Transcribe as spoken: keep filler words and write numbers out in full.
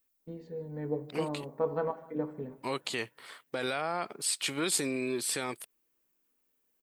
Oui, c'est- mais bon, Ok. pas, pas vraiment filler, filler. Ok. Bah là, si tu veux, c'est une, c'est un